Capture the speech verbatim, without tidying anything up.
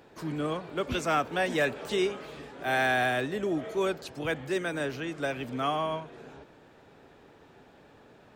Kuna. Là, présentement, il y a le quai à l'île aux Coudes qui pourrait être déménagé de la Rive-Nord.